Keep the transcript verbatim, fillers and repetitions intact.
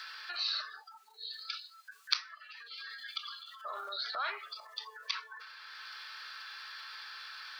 Almost done.